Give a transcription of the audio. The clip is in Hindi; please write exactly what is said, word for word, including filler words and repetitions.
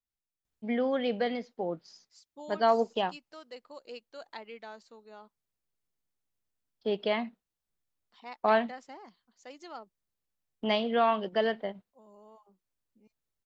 Blue ribbon sports. बताओ वो स्पोर्ट्स क्या। की तो देखो, एक तो एडिडास हो गया। ठीक है। है और। एडिडास है। सही जवाब। नहीं, रॉन्ग, गलत है। ओ,